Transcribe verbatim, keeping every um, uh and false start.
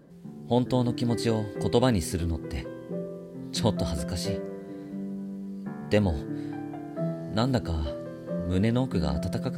本当の気持ちを言葉にするのってちょっと恥ずかしい。でもなんだか胸の奥が温かく